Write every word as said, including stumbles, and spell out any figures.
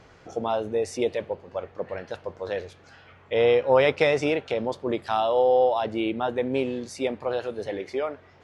poco más de siete proponentes por procesos. Eh, hoy hay que decir que hemos publicado allí más de mil cien procesos de selección